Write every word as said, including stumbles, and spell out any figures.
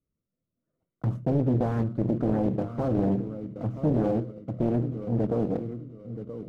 As they began to deploy the fire, a silhouette appeared in the doorway.